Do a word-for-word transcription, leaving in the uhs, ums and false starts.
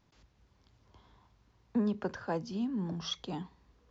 не подходи мушке